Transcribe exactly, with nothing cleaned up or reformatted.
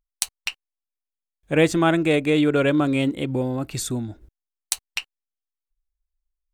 Rech mar ngege yudore mang'eny e boma ma Kisumu.